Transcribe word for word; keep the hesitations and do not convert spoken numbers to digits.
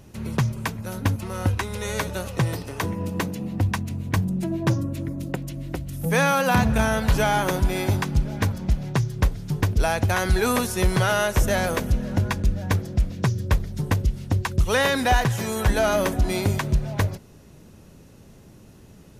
Feel like I'm drowning, like I'm losing myself. Claim that you love me,